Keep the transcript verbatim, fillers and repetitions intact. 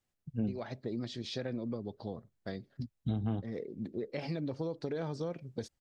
يجي مم. واحد تلاقيه ماشي في الشارع نقول له يا بكار، فاهم؟ مهم. آه، احنا بناخدها بطريقه هزار بس.